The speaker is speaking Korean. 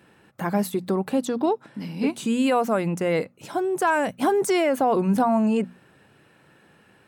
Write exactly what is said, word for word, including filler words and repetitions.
나갈 수 있도록 해주고 네. 뒤이어서 이제 현장 현지에서 음성이